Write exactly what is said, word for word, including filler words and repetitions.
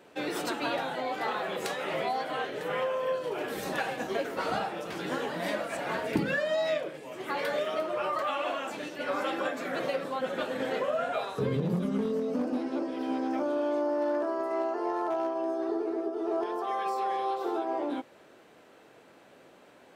Used to be a full dance. All how like they would want to take it, but they would want to be in the